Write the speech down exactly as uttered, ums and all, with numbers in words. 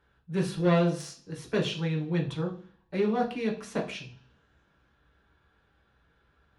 This was, especially in winter, a lucky exception.